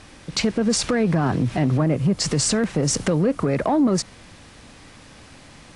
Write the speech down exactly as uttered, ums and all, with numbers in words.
tip of a spray gun, and when it hits the surface, the liquid almost